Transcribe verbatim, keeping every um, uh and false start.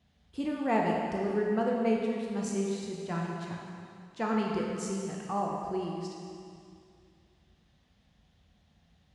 Peter Rabbit delivered Mother Nature's message to Johnny Chuck. Johnny didn't seem at all pleased.